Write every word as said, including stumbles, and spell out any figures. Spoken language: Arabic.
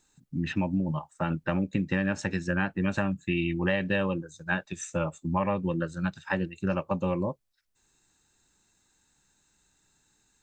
مش مضمونه. فانت ممكن تلاقي نفسك اتزنقت مثلا في ولاده، ولا اتزنقت في في مرض، ولا اتزنقت في حاجه زي كده لا قدر الله.